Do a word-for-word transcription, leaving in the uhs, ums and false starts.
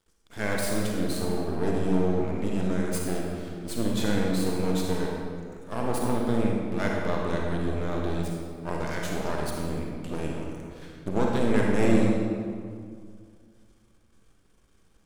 past centuries, so the radio, the media landscape, it's really changed so much that almost the only thing black about black radio nowadays are the actual artists being played. The one thing that made